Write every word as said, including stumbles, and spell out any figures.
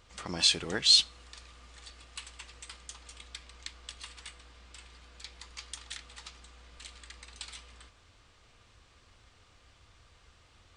for my sudoers.